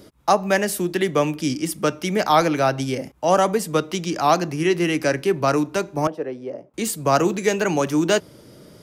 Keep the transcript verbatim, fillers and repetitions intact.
अब मैंने सूतली बम की इस बत्ती में आग लगा दी है और अब इस बत्ती की आग धीरे धीरे करके बारूद तक पहुंच रही है। इस बारूद के अंदर मौजूद है